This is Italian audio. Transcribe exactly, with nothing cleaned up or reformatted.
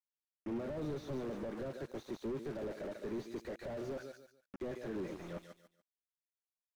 Numerose sono le borgate costituite dalle caratteristiche case pietre e legno.